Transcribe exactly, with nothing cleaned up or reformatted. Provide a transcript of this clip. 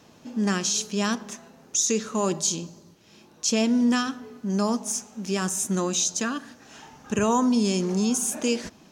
na świat przychodzi. Ciemna noc w jasnościach promienistych